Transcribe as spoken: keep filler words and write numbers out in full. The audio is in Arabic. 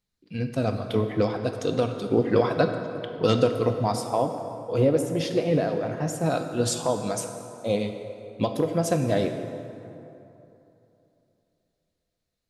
ان انت لما تروح لوحدك تقدر تروح لوحدك، وتقدر تروح مع اصحاب. وهي بس مش لعيله قوي، انا حاسسها لاصحاب مثلا. إيه، مطروح مثلا لعيله.